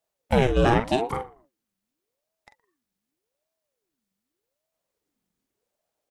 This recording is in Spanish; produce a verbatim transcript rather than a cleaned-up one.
en la quina.